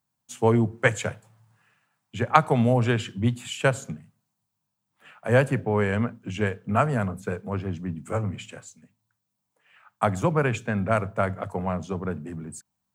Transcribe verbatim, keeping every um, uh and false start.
svoju pečať. Že ako môžeš byť šťastný. A ja ti poviem, že na Vianoce môžeš byť veľmi šťastný. Ak zoberieš ten dar tak, ako máš zobrať biblicky.